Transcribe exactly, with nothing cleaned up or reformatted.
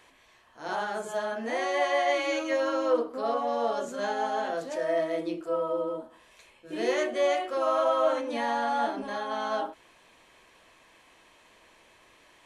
А за нею козаченько веде коня на